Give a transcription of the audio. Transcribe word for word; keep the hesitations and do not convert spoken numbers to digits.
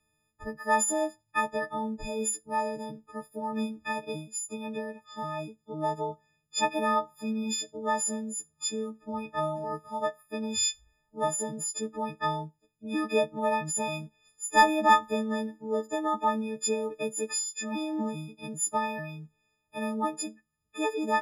Progressive at their own pace rather than performing at a standard high level. Check it out, Finnish Lessons two point oh, or call it Finnish Lessons two point oh. You get what I'm saying. Study about Finland, look them up on YouTube. It's extremely inspiring, and I want to give you that